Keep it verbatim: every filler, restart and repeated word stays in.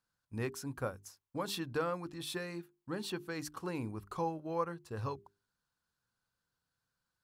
nicks, and cuts. Once you're done with your shave, rinse your face clean with cold water to help